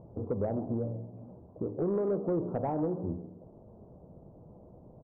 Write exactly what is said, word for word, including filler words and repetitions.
उसको बयान किया कि उन्होंने कोई खता नहीं की,